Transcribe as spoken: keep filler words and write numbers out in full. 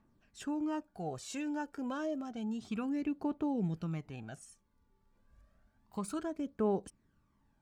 小学校就学前までに広げることを求めています。子育てと